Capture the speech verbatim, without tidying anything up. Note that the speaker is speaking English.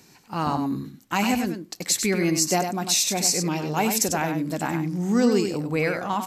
Um, I haven't experienced that much stress in my life that I'm that I'm really aware of.